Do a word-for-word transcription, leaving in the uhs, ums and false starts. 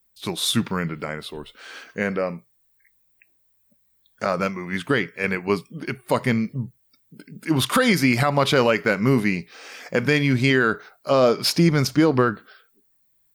still super into dinosaurs. And um, uh, that movie's great. And it was it fucking, it was crazy how much I like that movie. And then you hear uh, Steven Spielberg